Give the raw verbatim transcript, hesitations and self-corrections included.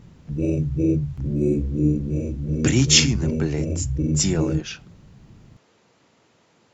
Причины, блядь, делаешь.